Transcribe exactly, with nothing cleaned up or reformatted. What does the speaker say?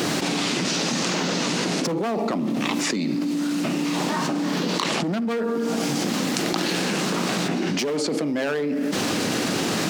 The welcome theme. Remember Joseph and Mary